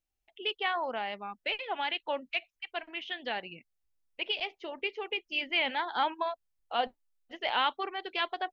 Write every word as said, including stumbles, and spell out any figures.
Exactly क्या हो रहा है वहां पे, हमारे कॉन्टेक्ट की परमिशन जा रही है। देखिए, ऐसी छोटी छोटी चीजें है ना, हम अ, जैसे आप और मैं तो क्या पता